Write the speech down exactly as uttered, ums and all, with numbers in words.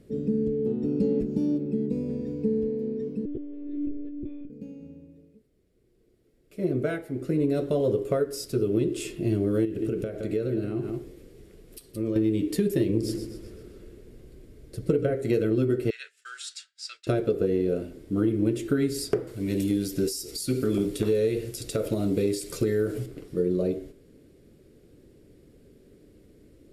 Okay, I'm back from cleaning up all of the parts to the winch, and we're ready to put it back together now. We're going to need two things to put it back together and lubricate it. First, some type of a uh, marine winch grease. I'm going to use this Super Lube today. It's a Teflon based, clear, very light